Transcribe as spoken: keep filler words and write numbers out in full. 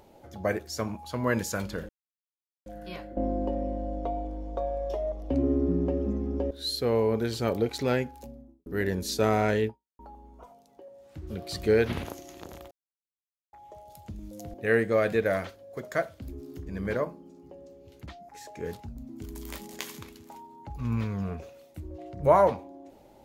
It's by the, some somewhere in the center. Yeah. So this is how it looks like. Right inside. Looks good. There you go. I did a quick cut in the middle. Looks good. Mmm. Wow.